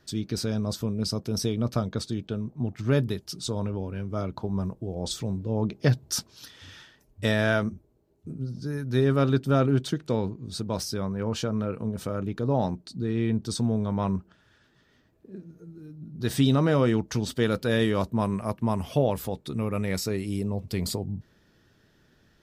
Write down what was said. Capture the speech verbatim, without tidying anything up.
svikelse endast funnits att ens egna tankar styrt den mot Reddit, så har ni varit en välkommen oas från dag ett. Eh, det, det är väldigt väl uttryckt av Sebastian. Jag känner ungefär likadant. Det är inte så många man... Det fina med att ha gjort trospelet är ju att man, att man har fått nörda ner sig i någonting som